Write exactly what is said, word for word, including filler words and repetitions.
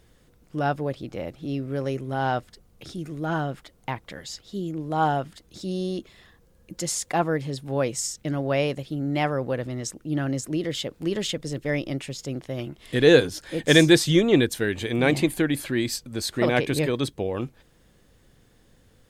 loved what he did. He really loved, he loved actors. He loved, he discovered his voice in a way that he never would have in his, you know, in his leadership. Leadership is a very interesting thing. It is. It's, and in this union, it's very, in nineteen thirty-three, the Screen okay, Actors yeah. Guild is born.